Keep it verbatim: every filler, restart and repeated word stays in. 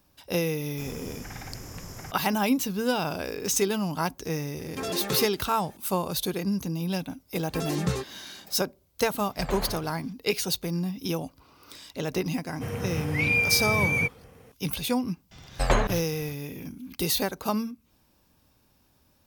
Øh, og han har indtil videre stillet nogle ret øh, specielle krav for at støtte enten den ene eller den anden. Så derfor er bogstavlejen ekstra spændende i år, eller den her gang. Øh, og så inflationen. Øh, det er svært at komme